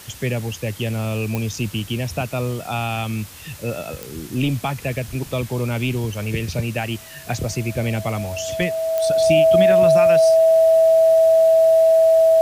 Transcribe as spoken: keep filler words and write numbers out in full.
espera vostè aquí en el municipi? Quin ha estat l'impacte que ha tingut el coronavirus a nivell sanitari específicament a Palamós? Bé, si tu mires les dades